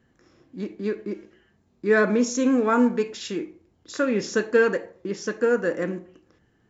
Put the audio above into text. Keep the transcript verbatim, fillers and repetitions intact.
you you you you are missing one big sheep so you circle that you circle the em~